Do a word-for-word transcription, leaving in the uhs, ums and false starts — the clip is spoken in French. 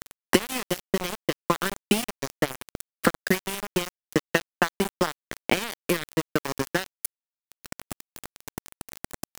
Then your destination for unspeakable things, from premium gifts to show-stopping flowers and irresistible desserts.